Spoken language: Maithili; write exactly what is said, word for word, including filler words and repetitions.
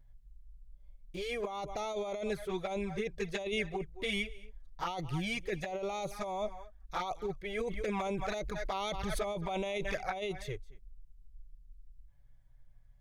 ई वातावरण सुगंधित जड़ी बूटी आ घीक जरला सँ आ उपयुक्त मंत्रक पाठ सँ बनैत अछि।